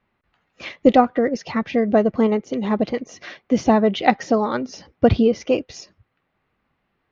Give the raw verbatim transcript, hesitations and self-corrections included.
The Doctor is captured by the planet's inhabitants, the savage Exxilons, but he escapes.